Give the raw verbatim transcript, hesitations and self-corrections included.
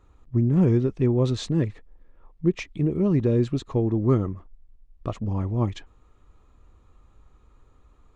We know that there was a snake, which in early days was called a worm, but why white?